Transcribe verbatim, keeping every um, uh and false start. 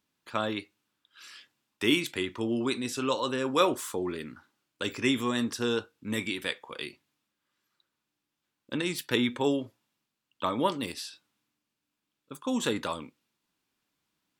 Okay, these people will witness a lot of their wealth falling. They could either enter negative equity. And these people don't want this. Of course they don't.